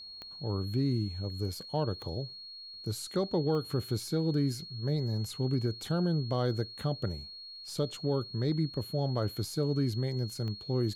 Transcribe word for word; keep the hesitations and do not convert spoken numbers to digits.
or V, of this article, the scope of work for facilities maintenance will be determined by the company. Such work may be performed by facilities maintenance employees